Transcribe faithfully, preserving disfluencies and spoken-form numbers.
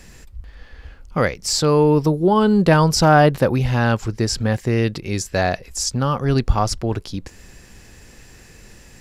Alright, so the one downside that we have with this method is that it's not really possible to keep